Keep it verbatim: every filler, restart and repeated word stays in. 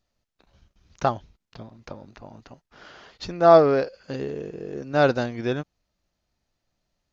Tamam. Tamam, tamam, tamam, tamam. Şimdi abi eee, nereden gidelim?